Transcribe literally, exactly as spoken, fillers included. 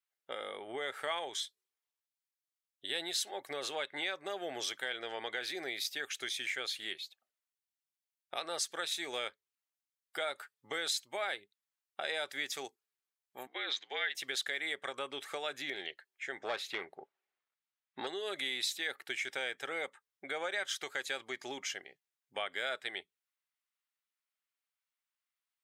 Warehouse. Я не смог назвать ни одного музыкального магазина из тех, что сейчас есть. Она спросила, как Best Buy? А я ответил, в Best Buy тебе скорее продадут холодильник, чем пластинку. Многие из тех, кто читает рэп, говорят, что хотят быть лучшими, богатыми.